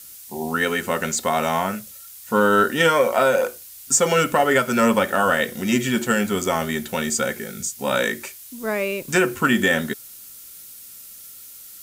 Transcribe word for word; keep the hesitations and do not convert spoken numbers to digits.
really fucking spot on. For, you know, uh, someone who probably got the note of, like, all right, we need you to turn into a zombie in twenty seconds. Like, right. Did it pretty damn good.